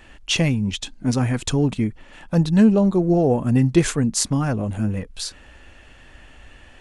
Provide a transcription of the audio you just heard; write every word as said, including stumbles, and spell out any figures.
changed, as I have told you, and no longer wore an indifferent smile on her lips.